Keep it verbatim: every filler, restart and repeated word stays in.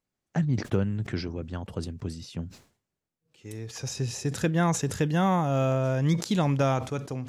Hamilton, que je vois bien en troisième position. Ok, ça c'est, c'est très bien, c'est très bien. Euh, Niki Lambda, toi ton,